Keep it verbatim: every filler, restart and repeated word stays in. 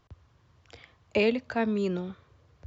эль камино